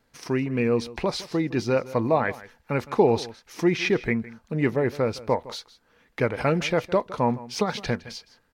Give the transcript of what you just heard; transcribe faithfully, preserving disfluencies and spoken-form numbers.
free meals plus free dessert for life, and of course, free shipping on your very first box. Go to homechef dot com slash tennis.